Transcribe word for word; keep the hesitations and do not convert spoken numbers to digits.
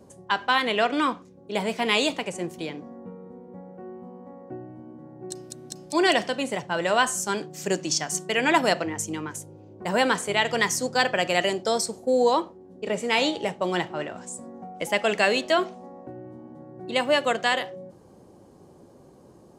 Apagan el horno y las dejan ahí hasta que se enfríen. Uno de los toppings de las pavlovas son frutillas, pero no las voy a poner así nomás. Las voy a macerar con azúcar para que larguen todo su jugo y recién ahí las pongo en las pavlovas. Les saco el cabito y las voy a cortar